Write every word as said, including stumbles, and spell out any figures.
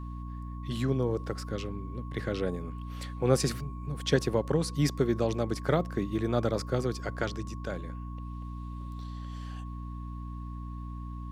юного, так скажем, ну, прихожанина. У нас есть ну, в чате вопрос: исповедь должна быть краткой или надо рассказывать о каждой детали?